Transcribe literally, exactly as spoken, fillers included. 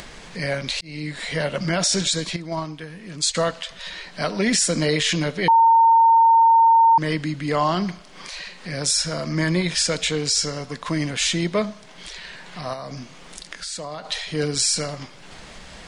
And he had a message that he wanted to instruct at least the nation of Israel, maybe beyond, as uh, many, such as uh, the Queen of Sheba, um, sought his uh,